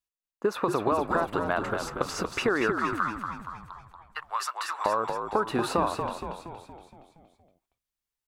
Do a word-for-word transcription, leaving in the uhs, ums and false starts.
This was a well-crafted mattress of superior comfort. It wasn't too hard or too soft.